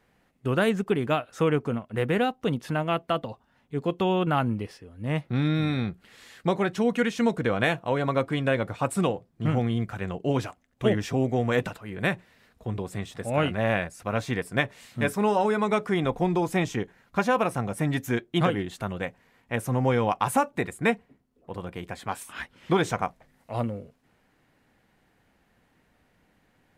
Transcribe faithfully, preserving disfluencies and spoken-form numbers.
土台作りが総力のレベルアップにつながったということなんですよね。うーん、まあ、これ長距離種目ではね、青山学院大学初の日本インカレの王者という称号も得たというね、近藤選手ですからね、素晴らしいですね、うん、その青山学院の近藤選手、柏原さんが先日インタビューしたので、はい、その模様はあさってですねお届けいたします、はい、どうでしたか？あの